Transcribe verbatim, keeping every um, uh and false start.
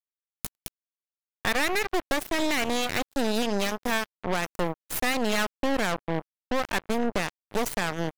A ranar babbar sallah ne ake yin yanka, wato saniya ko rago ko abin da ya samu